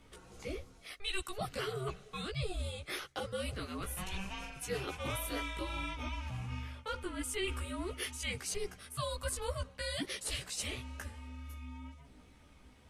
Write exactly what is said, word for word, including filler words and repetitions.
え、ミルクもたっぷり。甘いのがお好き。じゃあもうセット。あとはシェイクよ。シェイクシェイク。そうお菓子も振って。シェイクシェイク。